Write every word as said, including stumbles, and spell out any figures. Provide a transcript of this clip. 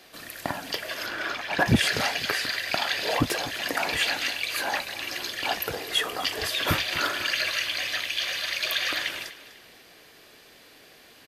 and I bet she likes uh, water in the ocean, so hopefully she'll love this.